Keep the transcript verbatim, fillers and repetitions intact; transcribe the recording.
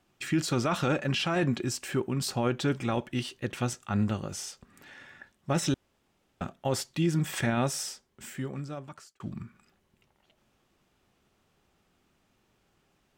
Viel zur Sache. Entscheidend ist für uns heute, glaube ich, etwas anderes. Was lernen wir aus diesem Vers für unser Wachstum?